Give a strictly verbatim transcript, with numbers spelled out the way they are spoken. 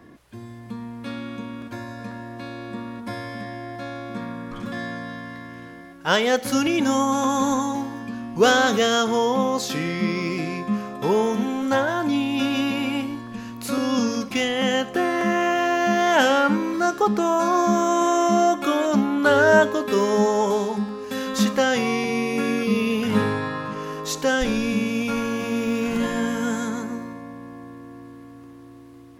操りの我が星女につけてあんなことこんなことしたいしたい